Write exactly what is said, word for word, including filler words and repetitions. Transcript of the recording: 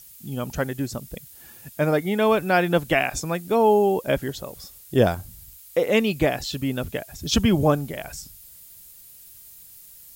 you know, I'm trying to do something. And they're like, you know what? Not enough gas. I'm like, go F yourselves. Yeah. A- any gas should be enough gas. It should be one gas.